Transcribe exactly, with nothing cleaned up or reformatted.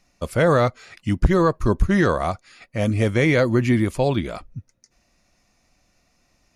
Aphera, Epeira purpurea, and Hevea rigidifolia.